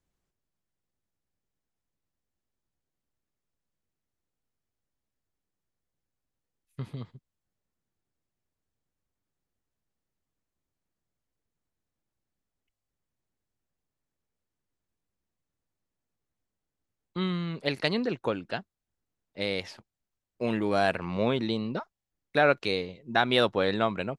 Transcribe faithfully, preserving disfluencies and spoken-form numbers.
Mm, el Cañón del Colca es un lugar muy lindo. Claro que da miedo por el nombre, ¿no?